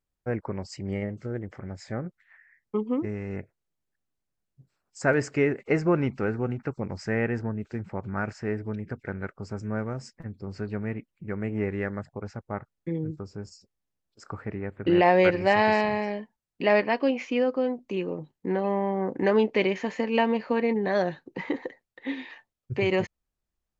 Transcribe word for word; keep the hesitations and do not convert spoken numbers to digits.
del conocimiento, de la información. Ujú. eh, Sabes que es bonito, es bonito conocer, es bonito informarse, es bonito aprender cosas nuevas, entonces yo me, yo me guiaría más por esa parte, Mm. entonces escogería tener La varios horizontes. verdad, la verdad coincido contigo. No, no me interesa ser la mejor en nada, pero